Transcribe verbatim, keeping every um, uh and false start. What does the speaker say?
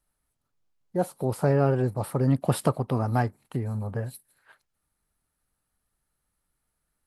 安く抑えられればそれに越したことがないっていうので、